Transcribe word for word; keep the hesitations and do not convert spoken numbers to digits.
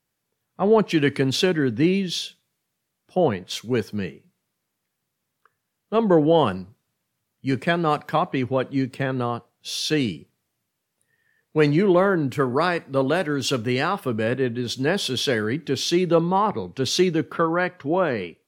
I want you to consider these points with me. Number one, you cannot copy what you cannot see. When you learn to write the letters of the alphabet, it is necessary to see the model, to see the correct way